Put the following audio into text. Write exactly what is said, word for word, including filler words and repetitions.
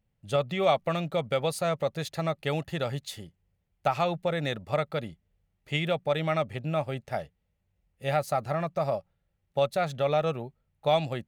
ଯଦିଓ ଆପଣଙ୍କ ବ୍ୟବସାୟ ପ୍ରତିଷ୍ଠାନ କେଉଁଠି ରହିଛି, ତାହା ଉପରେ ନିର୍ଭର କରି ଫି'ର ପରିମାଣ ଭିନ୍ନ ହୋଇଥାଏ, ଏହା ସାଧାରଣତଃ ପଚାଶ ଡଲାରରୁ କମ୍ ହୋଇଥାଏ ।